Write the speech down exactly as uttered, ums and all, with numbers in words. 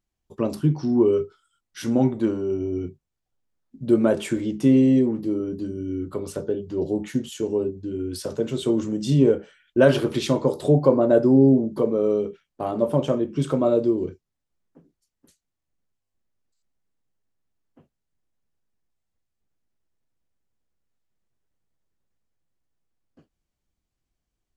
plein de trucs où euh, je manque de, de maturité ou de, de comment ça s'appelle, de recul sur euh, de certaines choses sur où je me dis, euh, là, je réfléchis encore trop comme un ado ou comme euh, pas un enfant, tu vois, mais plus comme un ado, ouais.